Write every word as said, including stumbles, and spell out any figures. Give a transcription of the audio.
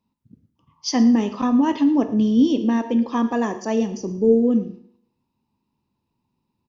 ฉันหมายความว่าทั้งหมดนี้มาเป็นความประหลาดใจอย่างสมบูรณ์